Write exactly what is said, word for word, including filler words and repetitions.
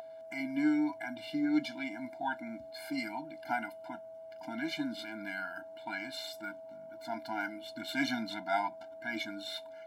a new and hugely important field. It kind of put clinicians in their place, that sometimes decisions about patients'